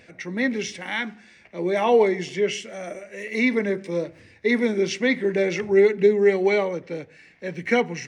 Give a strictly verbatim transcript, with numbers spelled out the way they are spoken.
A tremendous time. Uh, we always just, uh, even if uh, even if the speaker doesn't re- do real well at the at the couples